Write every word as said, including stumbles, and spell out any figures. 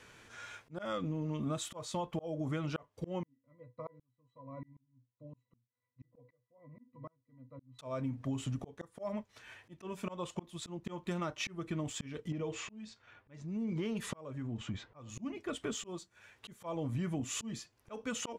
Né? No, na situação atual, o governo já come a metade do seu salário em imposto de qualquer forma, muito mais do que a metade do salário em imposto de qualquer forma. Então, no final das contas, você não tem alternativa que não seja ir ao SUS, mas ninguém fala viva o SUS. As únicas pessoas que falam viva o SUS é o pessoal